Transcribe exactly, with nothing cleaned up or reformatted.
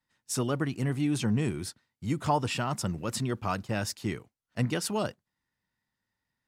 Celebrity interviews or news, you call the shots on what's in your podcast queue. And guess what?